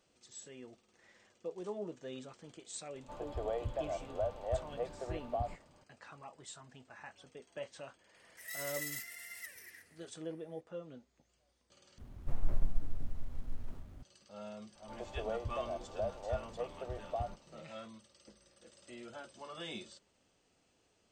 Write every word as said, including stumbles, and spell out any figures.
to seal. But with all of these, I think it's so important it gives you time to think and come up with something perhaps a bit better um, that's a little bit more permanent. Um, I mean, if you didn't have barns, didn't have towns, I'd like that. But, um, if you had one of these.